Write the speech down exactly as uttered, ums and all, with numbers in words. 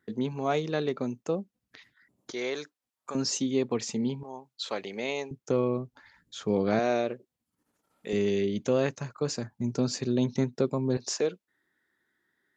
El mismo águila le contó que él consigue por sí mismo su alimento, su hogar eh, y todas estas cosas. Entonces la intentó convencer